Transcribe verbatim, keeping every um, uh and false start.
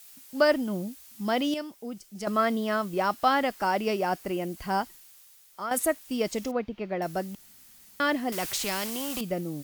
ಅಕ್ಬರ್‌ನು ಮರಿಯಂ-ಉಜ್-ಜಮಾನಿಯ ವ್ಯಾಪಾರ ಕಾರ್ಯಯಾತ್ರೆಯಂಥ ಆಸಕ್ತಿಯ ಚಟುವಟಿಕೆಗಳ ಬಗ್ಗೆ ಗಮನಾರ್ಹ ಲಕ್ಷ್ಯ ನೀಡಿದನು.